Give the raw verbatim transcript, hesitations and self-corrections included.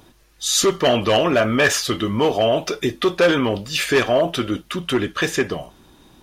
Cependant, la messe de Morante est totalement différente de toutes les précédentes.